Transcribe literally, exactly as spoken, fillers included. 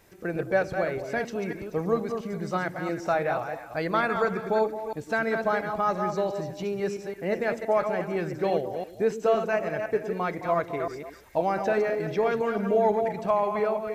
but in the best way. Essentially, the Rubik's Cube designed from the inside out. Now, you might have read the quote, insanity applying for positive results is genius, and anything that sparks an idea is gold. This does that, and it fits in my guitar case. I want to tell you, enjoy learning more with the guitar wheel.